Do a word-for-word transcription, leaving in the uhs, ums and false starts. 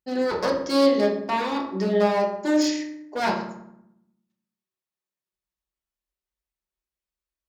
Nous ôter le pain de la bouche. Quoi?